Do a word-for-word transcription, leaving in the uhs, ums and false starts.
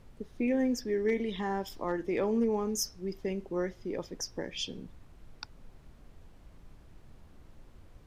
The feelings we really have are the only ones we think worthy of expression.